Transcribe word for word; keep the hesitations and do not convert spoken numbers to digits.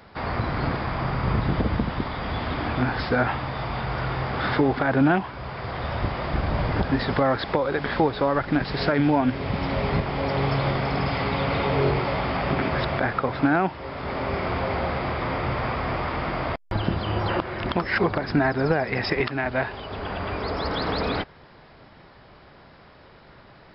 That's uh, fourth adder now. This is where I spotted it before, so I reckon that's the same one. Let's back off now. Not sure if that's an adder. That yes, it is an adder.